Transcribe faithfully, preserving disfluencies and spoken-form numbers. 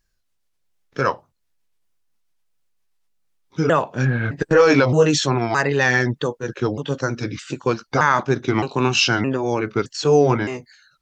Però, però, eh, però i lavori sono a rilento perché ho avuto tante difficoltà, perché non conoscendo le persone.